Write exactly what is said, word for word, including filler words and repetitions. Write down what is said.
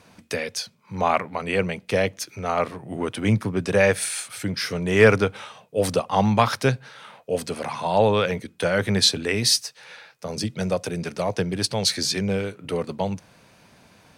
tijd. Maar wanneer men kijkt naar hoe het winkelbedrijf functioneerde, of de ambachten, of de verhalen en getuigenissen leest, dan ziet men dat er inderdaad in middenstandsgezinnen door de band